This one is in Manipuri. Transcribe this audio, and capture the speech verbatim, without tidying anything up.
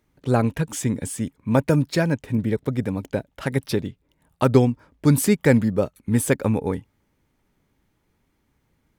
ꯂꯥꯡꯊꯛꯁꯤꯡ ꯑꯁꯤ ꯃꯇꯝꯆꯥꯅ ꯊꯤꯟꯕꯤꯔꯛꯄꯒꯤꯗꯃꯛꯇ ꯊꯥꯒꯠꯆꯔꯤ꯫ ꯑꯗꯣꯝ ꯄꯨꯟꯁꯤ ꯀꯟꯕꯤꯕ ꯃꯤꯁꯛ ꯑꯃ ꯑꯣꯏ꯫